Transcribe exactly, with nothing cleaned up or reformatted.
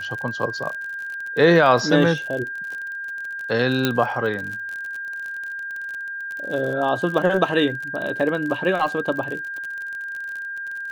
مش هيكون سؤال صعب. ايه هي عاصمة ماشي حلو. البحرين؟ آه، عاصمة البحرين البحرين تقريبا، البحرين عاصمتها البحرين.